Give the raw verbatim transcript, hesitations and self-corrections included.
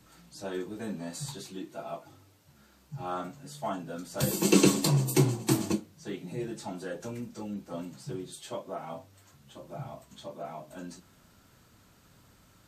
So within this, just loop that up. Um, let's find them. So, so you can hear the toms there, dum dum dum. So we just chop that out, chop that out, chop that out, and